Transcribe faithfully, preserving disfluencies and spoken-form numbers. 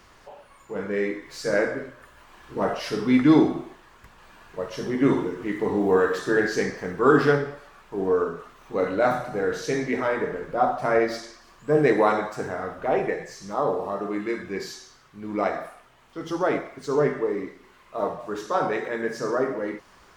when they said, what should we do? What should we do? The people who were experiencing conversion, who were who had left their sin behind, had been baptized, then they wanted to have guidance. Now, how do we live this new life? So it's a right, it's a right way of responding, and it's a right way